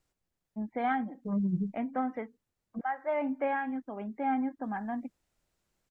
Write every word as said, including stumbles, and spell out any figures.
quince años. Ujú. Entonces, más de veinte años o veinte años tomando anticonceptivos